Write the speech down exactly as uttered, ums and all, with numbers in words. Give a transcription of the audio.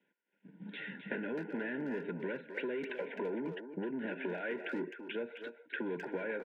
An old man with a breastplate of gold wouldn't have lied to just to acquire